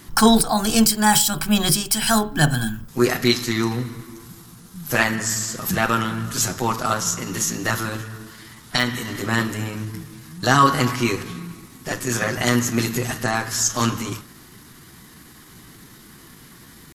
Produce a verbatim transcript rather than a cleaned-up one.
called on the international community to help Lebanon. We appeal to you, friends of Lebanon, to support us in this endeavor and in demanding loud and clear that Israel ends military attacks on the